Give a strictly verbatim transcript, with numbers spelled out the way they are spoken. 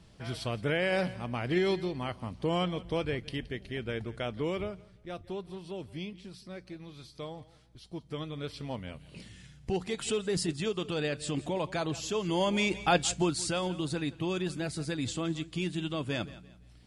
Regis Sodré, Amarildo, Marco Antônio, toda a equipe aqui da Educadora e a todos os ouvintes, né, que nos estão escutando neste momento. Por que que o senhor decidiu, doutor Edson, colocar o seu nome à disposição dos eleitores nessas eleições de quinze de novembro?